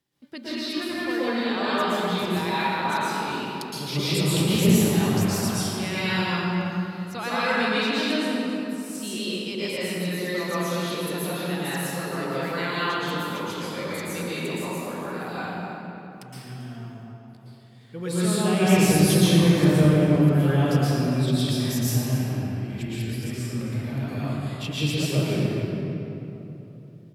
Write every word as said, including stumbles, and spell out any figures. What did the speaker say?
But did she report your Alex when she's back? Well, she's yeah. So I don't know, maybe she doesn't see it as a serious girl, so she's in such a mess for her right now. So maybe it's all for her about that. It was so nice that she could have over for Alex and it was just nice to say. She just looked at